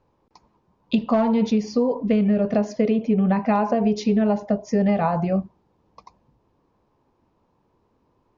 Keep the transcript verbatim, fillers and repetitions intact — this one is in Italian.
I coniugi Su vennero trasferiti in una casa vicino alla stazione radio.